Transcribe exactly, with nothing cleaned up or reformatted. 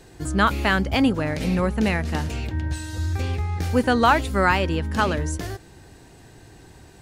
not found anywhere in North America. With a large variety of colors,